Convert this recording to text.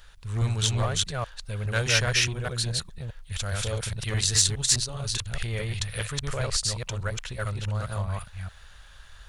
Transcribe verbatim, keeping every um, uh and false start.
The room was light, there were no shadowy relaxes, yet I felt an irresistible desire to peer into every place not directly under my eye.